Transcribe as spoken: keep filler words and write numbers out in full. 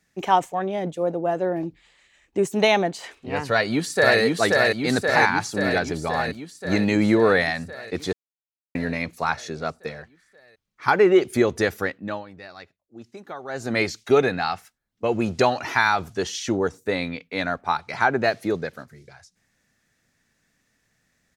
in California, enjoy the weather, and do some damage. Yeah. That's right. You said, right. you like said, you in the said, past when you guys you have gone, you, said, you knew you were in. It's just your name flashes up there. How did it feel different knowing that, like, we think our resume is good enough, but we don't have the sure thing in our pocket? How did that feel different for you guys?